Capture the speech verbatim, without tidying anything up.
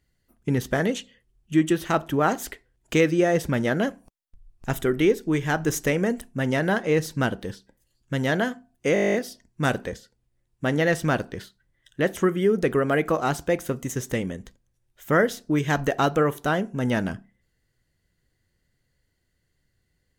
In Spanish, you just have to ask, ¿qué día es mañana? After this, we have the statement, mañana es martes. Mañana es martes. Mañana es martes. Let's review the grammatical aspects of this statement. First, we have the adverb of time, mañana.